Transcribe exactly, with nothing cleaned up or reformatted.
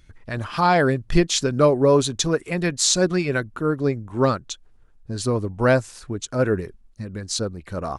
and higher and pitched the note rose until it ended suddenly in a gurgling grunt, as though the breath which uttered it had been suddenly cut off.